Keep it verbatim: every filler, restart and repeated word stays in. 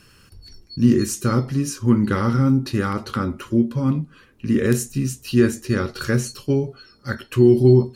Li establis hungaran teatran trupon, li estis ties teatrestro, aktoro,